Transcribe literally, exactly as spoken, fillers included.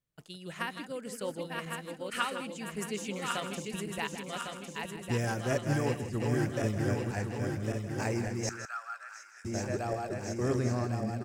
Okay, you have to go to Sobelman. How did you position yourself to be that? Yeah, that, you know, it's a weird thing. You know, I, I, I, I, I, I, I, early on,